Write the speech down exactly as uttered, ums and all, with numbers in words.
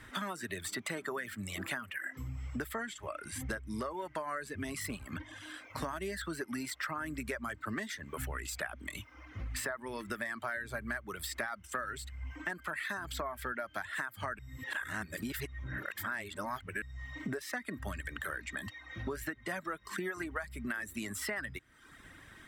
positives to take away from the encounter. The first was that, low a bar as it may seem, Claudius was at least trying to get my permission before he stabbed me. Several of the vampires I'd met would have stabbed first, and perhaps offered up a half-hearted The second point of encouragement was that Deborah clearly recognized the insanity